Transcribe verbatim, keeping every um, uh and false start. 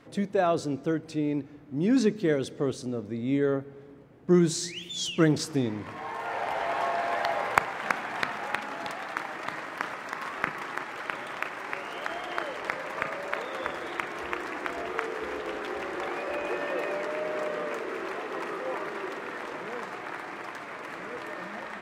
two thousand thirteen MusiCares Person of the Year, Bruce Springsteen.